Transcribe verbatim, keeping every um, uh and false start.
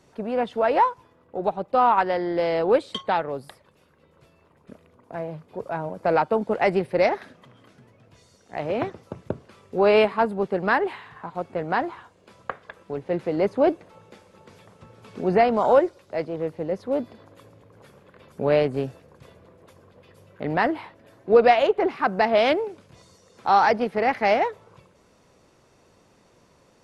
كبيره شويه وبحطها على الوش بتاع الرز اهي اهو. طلعتهم كل ادي الفراخ اهي، وهظبط الملح، هحط الملح والفلفل الاسود، وزي ما قلت ادي الفلفل الاسود وادي الملح وبقيه الحبهان. اه ادي الفراخ اهي